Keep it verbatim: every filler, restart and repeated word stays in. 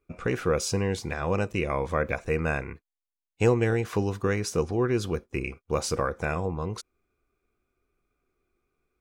pray for us sinners, now and at the hour of our death. Amen. Hail Mary, full of grace, the Lord is with thee. Blessed art thou amongst